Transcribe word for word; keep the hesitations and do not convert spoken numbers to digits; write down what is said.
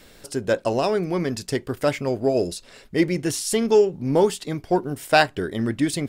that allowing women to take professional roles may be the single most important factor in reducing